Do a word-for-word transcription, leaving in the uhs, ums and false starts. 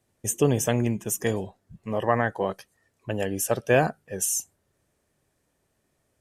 Hiztun izan gintezkegu, norbanakoak, baina gizartea ez.